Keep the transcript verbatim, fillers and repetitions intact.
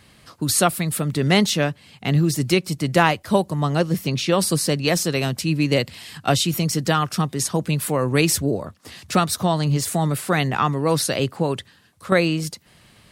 who's suffering from dementia and who's addicted to Diet Coke, among other things. She also said yesterday on T V that uh, she thinks that Donald Trump is hoping for a race war. Trump's calling his former friend Omarosa a, quote, crazed